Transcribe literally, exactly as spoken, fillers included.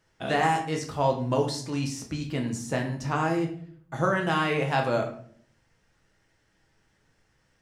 That is called Mostly Speakin' Sentai. Her and I have a